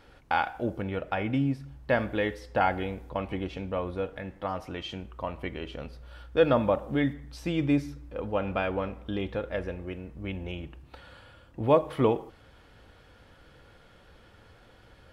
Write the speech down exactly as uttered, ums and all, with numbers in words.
Uh, open your I Ds, templates, tagging, configuration browser, and translation configurations. The number, we'll see this one by one later as and when we need. Workflow.